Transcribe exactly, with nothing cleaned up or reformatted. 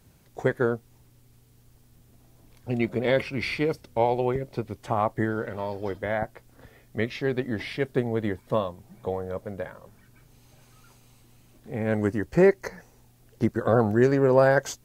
quicker. And you can actually shift all the way up to the top here and all the way back. Make sure that you're shifting with your thumb going up and down. And with your pick, keep your arm really relaxed.